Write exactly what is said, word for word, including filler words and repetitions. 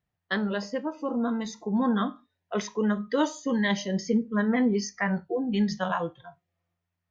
En la seva forma més comuna, els connectors s'uneixen simplement lliscant un dins de l'altre.